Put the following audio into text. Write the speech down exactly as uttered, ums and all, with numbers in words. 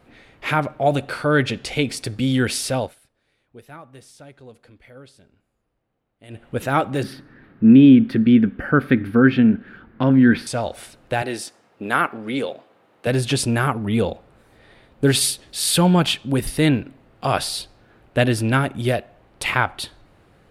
Have all the courage it takes to be yourself without this cycle of comparison and without this need to be the perfect version of yourself. That is not real. That is just not real. There's so much within us that is not yet tapped